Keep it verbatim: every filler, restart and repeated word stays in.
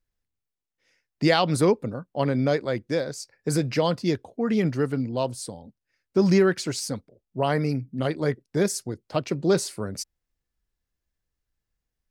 The album's opener, On a Night Like This, is a jaunty accordion-driven love song. The lyrics are simple, rhyming night like this with touch of bliss, for instance.